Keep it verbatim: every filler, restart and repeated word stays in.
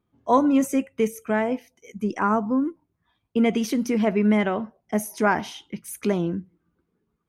AllMusic described the album, in addition to heavy metal, as thrash exclaim.